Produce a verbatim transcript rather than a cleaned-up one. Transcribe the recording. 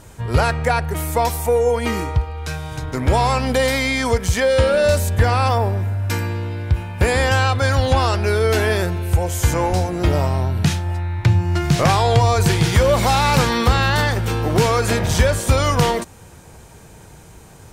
like I could fall for you. Then one day you were just gone, and I've been wondering for so long. Oh, was it your heart or mine, or was it just the